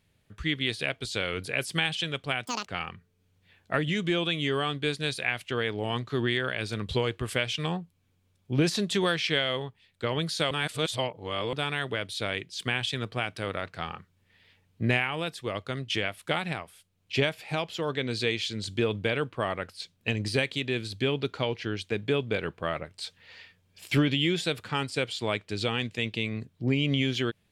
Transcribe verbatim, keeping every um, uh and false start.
previous episodes at smashing the plat dot com. Are you building your own business after a long career as an employed professional? Listen to our show, Going So Well, on our website, smashing the plateau dot com. Now let's welcome Jeff Gothelf. Jeff helps organizations build better products and executives build the cultures that build better products. Through the use of concepts like design thinking, lean user